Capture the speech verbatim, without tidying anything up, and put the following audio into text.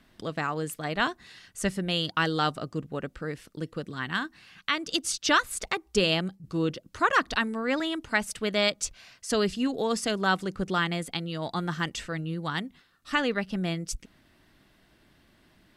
of hours later. So for me, I love a good waterproof liquid liner, and it's just a damn good product. I'm really impressed with it. So if you also love liquid liners and you're on the hunt for a new one, highly recommend.